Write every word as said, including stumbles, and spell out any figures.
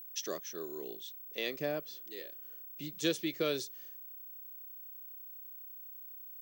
structure rules. ANCAPs? Yeah. Be, just because